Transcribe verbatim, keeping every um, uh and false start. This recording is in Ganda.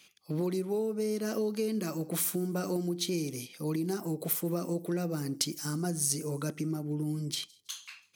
Buli lw'obeera ogenda okufumba omuceere olina okufuba okulaba nti amazzi ogapima bulungi.